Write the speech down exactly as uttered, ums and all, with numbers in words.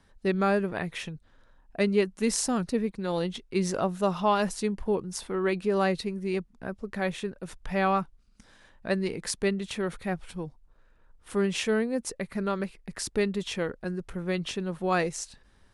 their mode of action, and yet this scientific knowledge is of the highest importance for regulating the application of power and the expenditure of capital, for ensuring its economic expenditure and the prevention of waste.